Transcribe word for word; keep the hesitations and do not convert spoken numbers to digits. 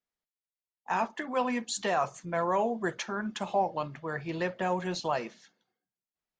After William's death, Marot returned to Holland where he lived out his life.